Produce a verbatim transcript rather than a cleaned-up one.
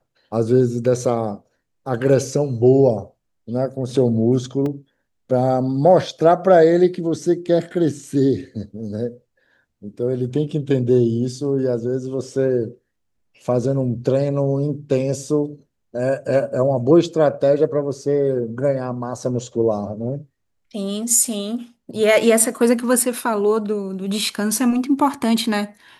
às vezes, dessa agressão boa, né, com o seu músculo, para mostrar para ele que você quer crescer, né? Então, ele tem que entender isso, e às vezes você fazendo um treino intenso é, é, é uma boa estratégia para você ganhar massa muscular, né? Sim, sim. E, é- e essa coisa que você falou do, do descanso é muito importante, né?